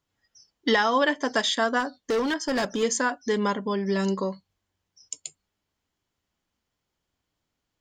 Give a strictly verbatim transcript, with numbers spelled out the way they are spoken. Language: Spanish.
La obra está tallada de una sola pieza de mármol blanco.